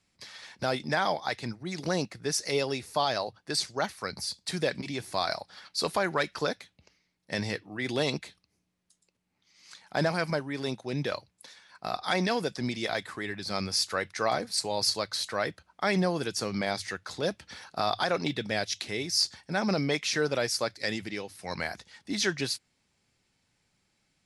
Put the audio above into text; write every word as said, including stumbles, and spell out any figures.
Now, now I can relink this A L E file, this reference, to that media file. So if I right-click and hit relink, I now have my relink window. Uh, I know that the media I created is on the Stripe drive, so I'll select Stripe. I know that it's a master clip. Uh, I don't need to match case, and I'm going to make sure that I select any video format. These are just